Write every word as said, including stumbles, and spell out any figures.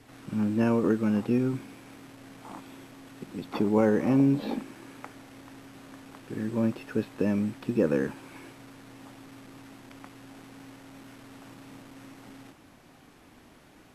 And now what we're going to do, take these two wire ends, we're going to twist them together.